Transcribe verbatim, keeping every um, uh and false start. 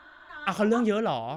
อ้าวเขาเรื่องเยอะเหรอ